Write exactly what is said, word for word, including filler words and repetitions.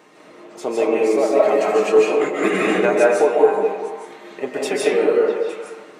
something slightly controversial. That's football. In particular,